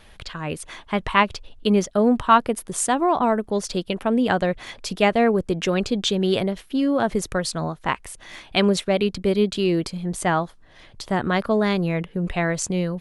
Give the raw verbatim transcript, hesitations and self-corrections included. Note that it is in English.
ties, had packed in his own pockets the several articles taken from the other, together with the jointed jimmy and a few of his personal effects, and was ready to bid adieu to himself, to that Michael Lanyard whom Paris knew.